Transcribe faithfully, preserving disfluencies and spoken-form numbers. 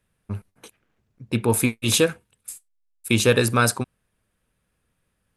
tipo Fisher. Fisher es más como